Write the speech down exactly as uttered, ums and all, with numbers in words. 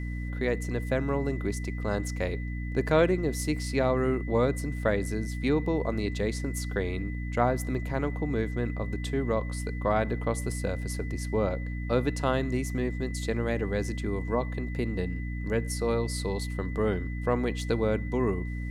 creates an ephemeral linguistic landscape. The coding of six Yaru words and phrases viewable on the adjacent screen drives the mechanical movement of the two rocks that grind across the surface of this work. Over time, these movements generate a residue of rock and pindon, red soil sourced from Broome, from which the word buru,